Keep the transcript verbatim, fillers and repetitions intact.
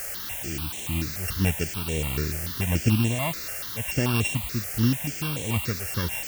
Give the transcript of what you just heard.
se remete para o tema criminal. A questão é sobretudo política, ou essa questão